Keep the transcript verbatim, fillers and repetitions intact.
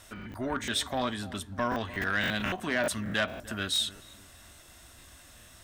the gorgeous qualities of this burl here, and hopefully add some depth to this